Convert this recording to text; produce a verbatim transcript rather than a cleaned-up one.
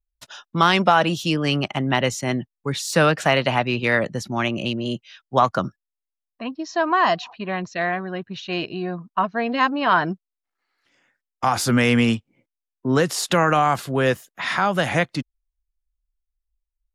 Mind, body, healing, and medicine. We're so excited to have you here this morning, Amy. Welcome. Thank you so much, Peter and Sarah. I really appreciate you offering to have me on. Awesome, Amy. Let's start off with how the heck did